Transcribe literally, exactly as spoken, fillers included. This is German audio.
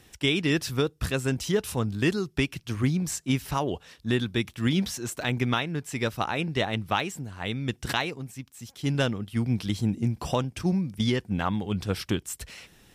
Skated wird präsentiert von Little Big Dreams e V Little Big Dreams ist ein gemeinnütziger Verein, der ein Waisenheim mit dreiundsiebzig Kindern und Jugendlichen in Kon Tum, Vietnam unterstützt.